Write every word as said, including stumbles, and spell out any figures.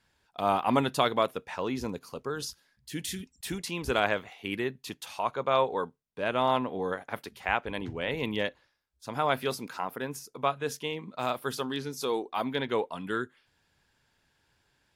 Uh, I'm going to talk about the Pellies and the Clippers, two, two, two teams that I have hated to talk about or bet on or have to cap in any way. And yet somehow I feel some confidence about this game uh, for some reason. So I'm going to go under.